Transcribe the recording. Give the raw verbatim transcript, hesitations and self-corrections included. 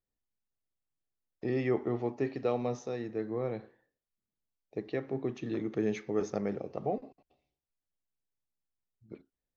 Ei, eu, eu vou ter que dar uma saída agora. Daqui a pouco eu te ligo pra gente conversar melhor, tá bom?